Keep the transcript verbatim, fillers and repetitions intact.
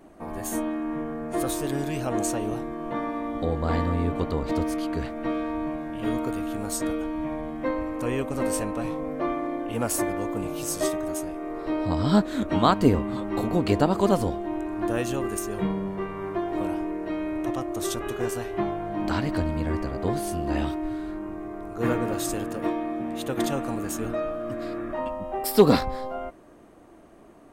です。そしてルール違反の際はお前の言うことを一つ聞く。よくできました。ということで先輩、今すぐ僕にキスしてください。はあ？待てよ、ここ下駄箱だぞ。大丈夫ですよ。ほら、パパッとしちゃってください。誰かに見られたらどうすんだよ。グダグダしてると人来ちゃうかもですよ。クソが